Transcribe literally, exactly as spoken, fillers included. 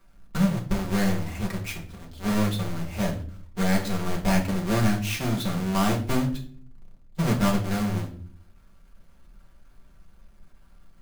colorful red handkerchief like yours on my head, rags on my back, and worn-out shoes on my boot, you would not have known me.